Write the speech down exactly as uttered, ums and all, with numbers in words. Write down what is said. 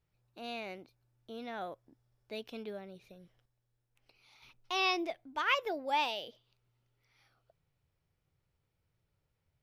And, you know, they can do anything. And by the way,